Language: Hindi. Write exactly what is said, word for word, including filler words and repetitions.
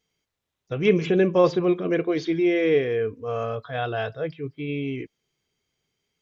तभी मिशन इम्पॉसिबल का मेरे को इसीलिए अ, ख्याल आया था क्योंकि